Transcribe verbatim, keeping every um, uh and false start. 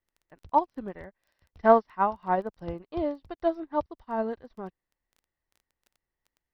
An altimeter tells how high the plane is, but doesn't help the pilot as much